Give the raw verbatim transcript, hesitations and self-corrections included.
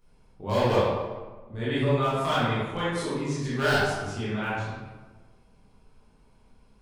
Well, well, maybe he'll not find me quite so easy to grasp as he imagined.